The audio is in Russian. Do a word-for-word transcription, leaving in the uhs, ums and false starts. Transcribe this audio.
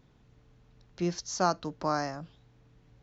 певца тупая